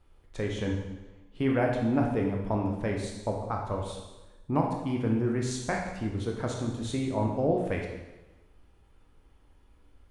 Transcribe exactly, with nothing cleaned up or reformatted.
He read nothing upon the face of Athos, not even the respect he was accustomed to see on all faces.